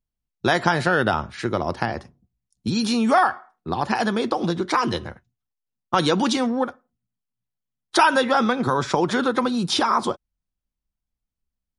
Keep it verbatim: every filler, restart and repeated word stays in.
来看事儿的是个老太太，一进院老太太没动，她就站在那儿啊，也不进屋了，站在院门口，手指头这么一掐算，